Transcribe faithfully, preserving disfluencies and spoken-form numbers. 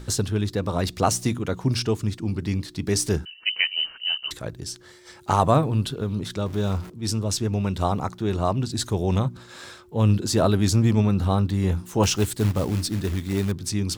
dass natürlich der Bereich Plastik oder Kunststoff nicht unbedingt die beste ist. Aber, und ähm, ich glaube, wir wissen, was wir momentan aktuell haben, das ist Corona. Und Sie alle wissen, wie momentan die Vorschriften bei uns in der Hygiene bzw.